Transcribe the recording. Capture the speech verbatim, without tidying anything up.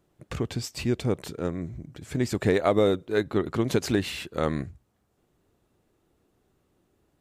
protestiert hat, ähm, finde ich es okay, aber äh, gr- grundsätzlich ähm,